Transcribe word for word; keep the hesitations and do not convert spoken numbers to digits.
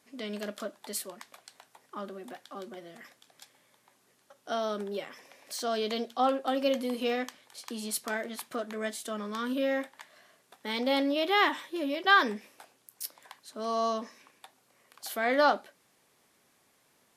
then you gotta put this one all the way back, all the way there. Um, yeah. So you then all all you gotta do here is the easiest part. Just put the redstone along here, and then you're there. Yeah, you're done. So let's fire it up.